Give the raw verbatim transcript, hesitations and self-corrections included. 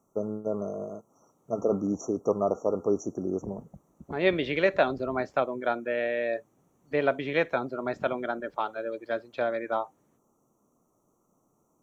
prendermi un'altra bici, tornare a fare un po' di ciclismo. Ma io in bicicletta non sono mai stato un grande... Della bicicletta non sono mai stato un grande fan, devo dire la sincera verità.